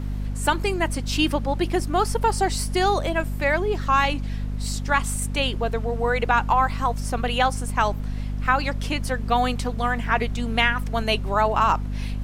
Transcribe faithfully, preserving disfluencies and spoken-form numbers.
something that's achievable, because most of us are still in a fairly high stress state, whether we're worried about our health, somebody else's health, how your kids are going to learn how to do math when they grow up.